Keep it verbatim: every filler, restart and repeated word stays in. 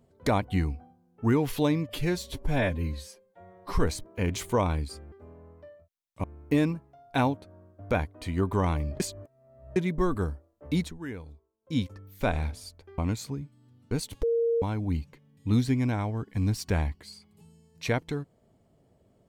Got you. Real flame-kissed patties. Crisp edge fries. In, out, back to your grind. City Burger. Eat real. Eat fast. Honestly, best my week. Losing an hour in the stacks. Chapter